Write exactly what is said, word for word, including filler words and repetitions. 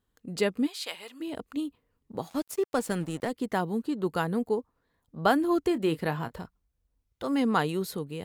जब मैं शहर में अपनी बहुत सी पसंदीदा किताबों की दुकानों को बंद होते देख रहा था तो मैं मायूस हो गया।